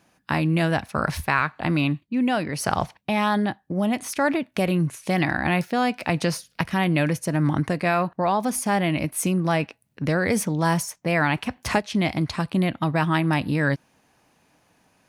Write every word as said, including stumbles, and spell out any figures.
I know that for a fact. I mean, you know yourself. And when it started getting thinner, and I feel like I just, I kind of noticed it a month ago, where all of a sudden it seemed like there is less there. And I kept touching it and tucking it behind my ears.